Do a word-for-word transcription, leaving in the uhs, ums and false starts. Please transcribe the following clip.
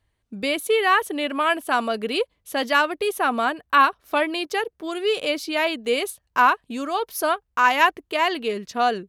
बेसी रास निर्माण सामग्री, सजावटी समान आ फर्नीचर पूर्वी एशियाई देश आ यूरोप सँ आयात कयल गेल छल।